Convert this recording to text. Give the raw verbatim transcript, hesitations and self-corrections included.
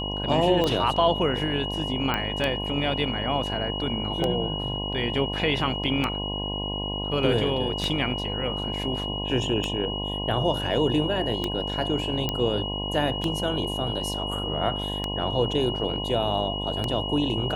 可能是茶包或者是自己买在中药店买药材来炖，然后对就配上冰嘛，喝了就清凉解热，很舒服。是是是，然后还有另外的一个，它就是那个在冰箱里放的小盒，然后这种叫好像叫龟苓膏。